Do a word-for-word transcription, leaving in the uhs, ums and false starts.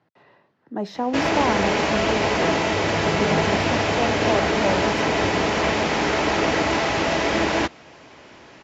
Mae siawns bân yn gweithio, felly mae chi'n stopio'r ffordd nôl i ysgol.